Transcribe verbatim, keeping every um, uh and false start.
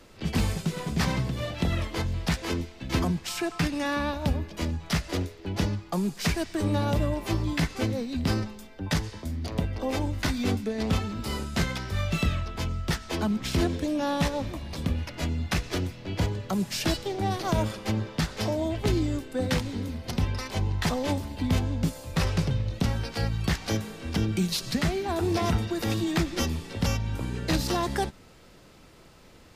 I'm tripping out, I'm tripping out over you, babe, over you, babe. I'm tripping out, I'm tripping out over you, babe, over you. Each day I'm not with you, it's like a